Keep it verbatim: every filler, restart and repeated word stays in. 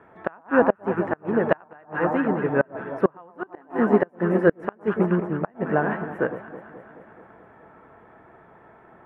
Dafür, dass die Vitamine da bleiben, wo sie hingehören. Zu Hause dämpfen Sie das Gemüse zwanzig Minuten bei mittlerer Hitze.